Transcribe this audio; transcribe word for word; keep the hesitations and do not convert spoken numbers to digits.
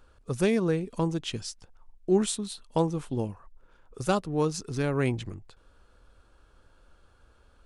They lay on the chest, Ursus on the floor. That was the arrangement.